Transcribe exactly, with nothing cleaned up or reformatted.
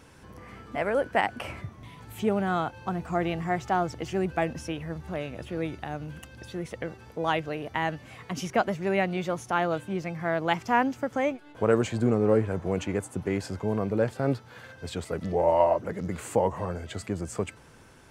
Never look back. Fiona on accordion, her style is really bouncy, her playing, it's really, um, it's really sort of lively, um, and she's got this really unusual style of using her left hand for playing. Whatever she's doing on the right hand, but when she gets the basses going on the left hand, it's just like, whoa, like a big foghorn, and it just gives it such